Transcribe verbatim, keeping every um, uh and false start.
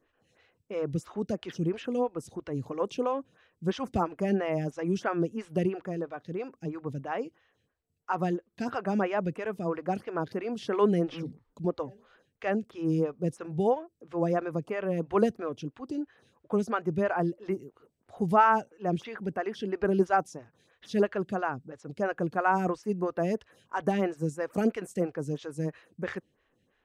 בזכות הכישורים שלו, בזכות היכולות שלו, ושוב פעם, כן, אז היו שם אי סדרים כאלה ואחרים, היו בוודאי, אבל ככה גם היה בקרב האוליגרכים האחרים שלא נענשו כמותו, כן, כי בעצם בו, והוא היה מבקר בולט מאוד של פוטין, הוא כל הזמן דיבר על חובה להמשיך בתהליך של ליברליזציה, של הכלכלה, בעצם, כן, הכלכלה הרוסית באותה עת, עדיין זה, זה פרנקנסטיין כזה, שזה בח...